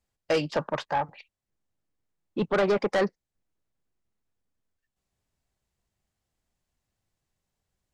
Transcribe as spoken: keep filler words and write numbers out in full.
e insoportable. ¿Y por allá qué tal?